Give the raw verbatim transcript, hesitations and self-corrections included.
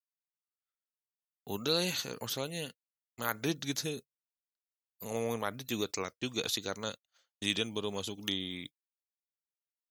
Udah ya, masalahnya Madrid gitu. Ngomongin Madrid juga telat juga sih, karena Zidane baru masuk di